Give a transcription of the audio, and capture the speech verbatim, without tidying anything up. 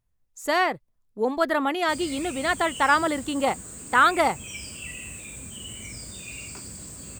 Sir, ஒன்பதரை மணி ஆகி இன்னும் வினாத்தாள் தராமல் இருக்கீங்க, தாங்க.